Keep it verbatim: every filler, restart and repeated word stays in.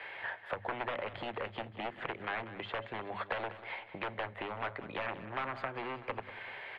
فكل ده اكيد اكيد بيفرق معاك بشكل مختلف جدا في يومك. يعني بمعنى صح دي انت